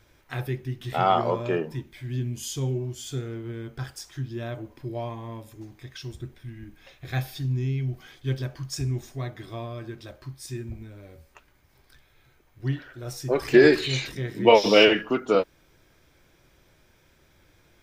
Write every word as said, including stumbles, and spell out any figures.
avec des griottes ah, okay. et puis une sauce euh, particulière au poivre ou quelque chose de plus raffiné. Ou il y a de la poutine au foie gras, il y a de la poutine... Euh... Oui, là, c'est okay. très, très, très riche. Bon, ben écoute... Euh...